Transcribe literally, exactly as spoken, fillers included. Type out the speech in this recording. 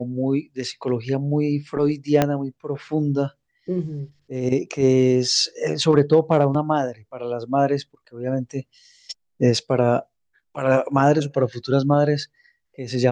muy, de psicología muy freudiana, muy profunda, uh-huh. eh, que es eh, sobre todo para una madre, para las madres, porque obviamente es para, para madres o para futuras madres, que se llama